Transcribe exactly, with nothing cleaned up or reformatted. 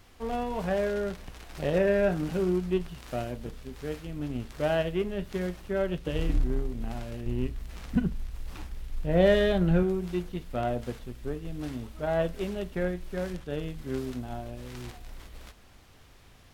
Hello, Harry. And who did you spy but the Christian and his bride in the churchyard of Savior night? And who did you spy but the Christian and his bride in the churchyard of Savior night?